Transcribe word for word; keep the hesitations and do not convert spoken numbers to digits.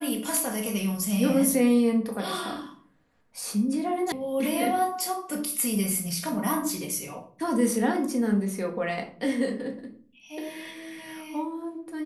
りパスタだけでよんせんえん。よんせんえんとかでさ、信じられない。これはちょっときついですね。しかもランチですよ。そうです、ランチなんですよ、これ。へー。本当に。